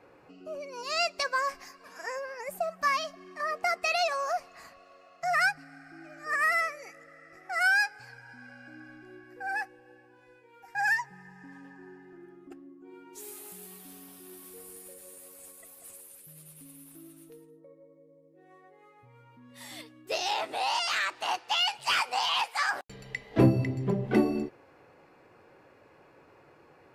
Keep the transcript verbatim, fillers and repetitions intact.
エーテは、うん、先輩当たってるよ。あてめえ当ててんじゃねえぞ。